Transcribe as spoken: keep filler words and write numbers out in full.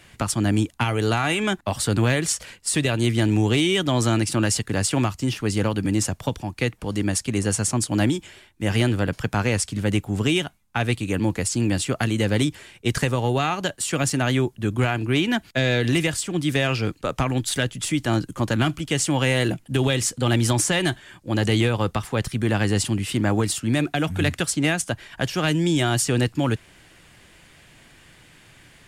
par son ami Harry Lime, Orson Welles. Ce dernier vient de mourir dans un accident de la circulation. Martin choisit alors de mener sa propre enquête pour démasquer les assassins de son ami, mais rien ne va le préparer à ce qu'il va découvrir, avec également au casting, bien sûr, Ali Davali et Trevor Howard, sur un scénario de Graham Greene. Euh, les versions divergent, parlons de cela tout de suite, hein, quant à l'implication réelle de Welles dans la mise en scène. On a d'ailleurs parfois attribué la réalisation du film à Welles lui-même, alors que mmh. l'acteur cinéaste a toujours admis, hein, assez honnêtement, le